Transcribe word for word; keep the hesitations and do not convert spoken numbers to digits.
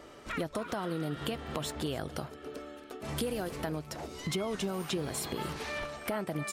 ja totaalinen kepposkielto. Kirjoittanut Jojo Gillespie. Kääntänyt